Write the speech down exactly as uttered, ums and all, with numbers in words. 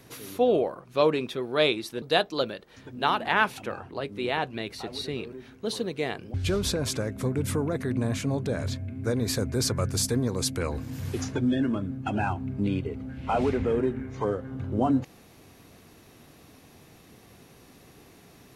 for voting to raise the debt limit, not after, like the ad makes it seem. Listen again. Joe Sestak voted for record national debt. Then he said this about the stimulus bill. It's the minimum amount needed. I would have voted for one